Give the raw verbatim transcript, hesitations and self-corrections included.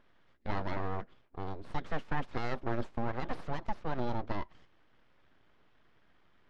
Yeah, whatever. Um, six or four five, minus four. I had to sweat this one a little bit.